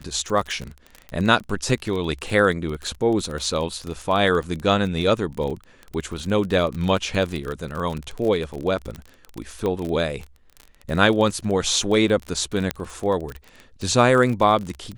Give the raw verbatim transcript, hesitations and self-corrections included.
destruction, and not particularly caring to expose ourselves to the fire of the gun in the other boat, which was no doubt much heavier than our own toy of a weapon, we filled away, and I once more swayed up the spinnaker forward, desiring Bob to keep